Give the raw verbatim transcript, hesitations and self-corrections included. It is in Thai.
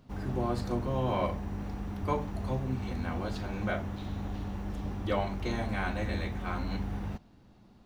คือบอสเขาก็ก็เขาคงเห็นนะว่าฉันแบบยอมแก้งานได้หลายๆครั้ง